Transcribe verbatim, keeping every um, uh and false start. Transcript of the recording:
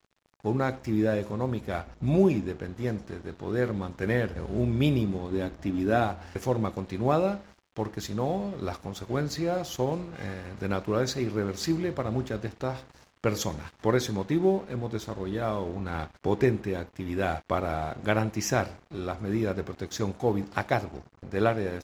con una actividad económica muy dependiente de poder mantener un mínimo de actividad de forma continuada, porque si no, las consecuencias son eh, de naturaleza irreversible para muchas de estas personas. Por ese motivo, hemos desarrollado una potente actividad para garantizar las medidas de protección COVID a cargo del área de